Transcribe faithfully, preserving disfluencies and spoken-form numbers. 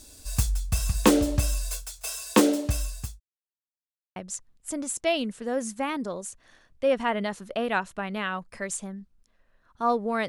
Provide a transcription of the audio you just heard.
Send to Spain for those vandals. They have had enough of Adolf by now, curse him. I'll warrant